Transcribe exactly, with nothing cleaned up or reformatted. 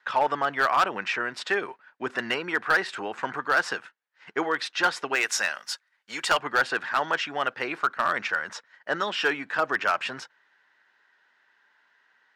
Call them on your auto insurance, too, with the Name Your Price tool from Progressive. It works just the way it sounds. You tell Progressive how much you want to pay for car insurance, and they'll show you coverage options